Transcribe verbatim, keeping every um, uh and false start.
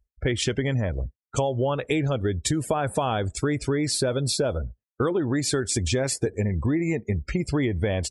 Pay shipping and handling. Call one eight hundred two five five three three seven seven. Early research suggests that an ingredient in P three Advanced